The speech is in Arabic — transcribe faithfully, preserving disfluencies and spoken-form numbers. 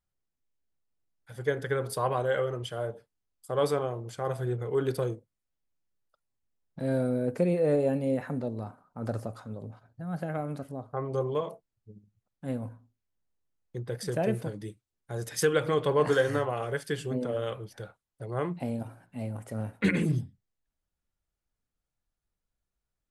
على فكره انت كده بتصعب عليا قوي، انا مش عارف. خلاص انا مش عارف اجيبها، قول لي طيب. آه كري آه يعني حمد الله، عبد الرزاق حمد الله. لا، ما تعرف عبد الرزاق؟ الحمد لله. أيوه. انت كسبت انت في تعرفه. دي. هتتحسب لك نقطه برضه لان انا ما عرفتش وانت أيوه، قلتها. تمام. أيوه، أيوه، تمام.